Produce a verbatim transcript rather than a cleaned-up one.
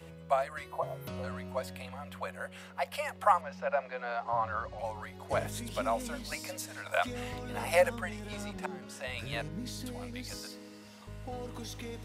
by request. The request came on Twitter. I can't promise that I'm gonna honor all requests, but I'll certainly consider them. And I had a pretty easy time saying yes to this one because it